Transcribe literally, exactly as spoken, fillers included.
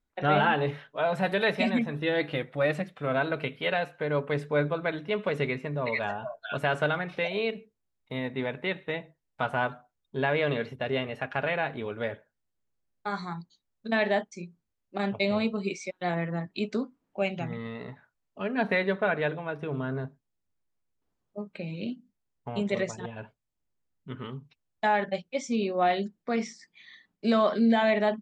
No, Re. dale. O sea, yo le decía en el sentido de que puedes explorar lo que quieras, pero pues puedes volver el tiempo y seguir siendo abogada. O sea, solamente ir, eh, divertirte, pasar la vida universitaria en esa carrera y volver. Ajá, la verdad sí. Mantengo mi Ok. posición, la verdad. ¿Y tú? Cuéntame. Eh, Hoy no sé, yo probaría algo más de humana, Ok, como por interesante. variar. Ujú. La verdad es que sí, igual, pues, lo, la verdad,